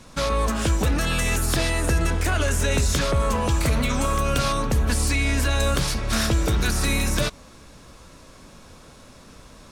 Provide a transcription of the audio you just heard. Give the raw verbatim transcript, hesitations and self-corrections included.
When the leaves change and the colors they show, can you hold on through the seasons, through the seasons?